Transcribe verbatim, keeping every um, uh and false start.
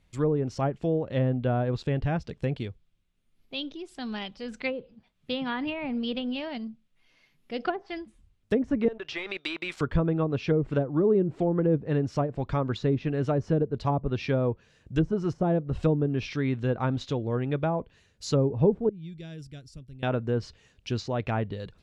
was really insightful, and uh, it was fantastic. Thank you. Thank you so much. It was great being on here and meeting you, and good questions. Thanks again to Jamie Beebe for coming on the show for that really informative and insightful conversation. As I said at the top of the show, this is a side of the film industry that I'm still learning about. So hopefully you guys got something out of this just like I did.